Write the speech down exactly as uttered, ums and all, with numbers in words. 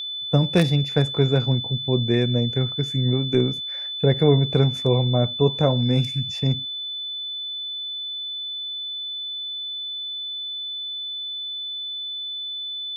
Tanta gente faz coisa ruim com poder, né? Então eu fico assim, meu Deus, será que eu vou me transformar totalmente?